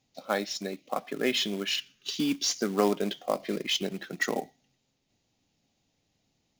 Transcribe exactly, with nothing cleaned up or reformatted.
high snake population, which keeps the rodent population in control.